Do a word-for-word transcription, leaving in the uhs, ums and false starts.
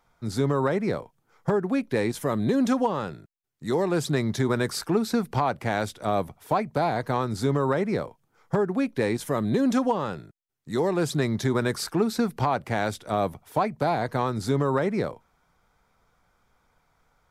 Zoomer Radio, heard weekdays from noon to one. You're listening to an exclusive podcast of Fight Back on Zoomer Radio, heard weekdays from noon to one. You're listening to an exclusive podcast of Fight Back on Zoomer Radio.